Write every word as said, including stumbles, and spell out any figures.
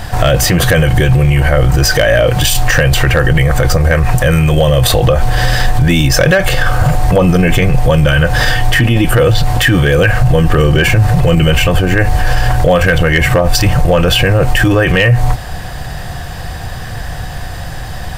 Uh, it seems kind of good when you have this guy out, just transfer targeting effects on him. And then the one of Solda. The side deck, one Thunder King, one Dyna, two D D Crows, two Valor, one Prohibition, one Dimensional Fissure, one Transmigration Prophecy, one Dust Tornado, two Light Mirror.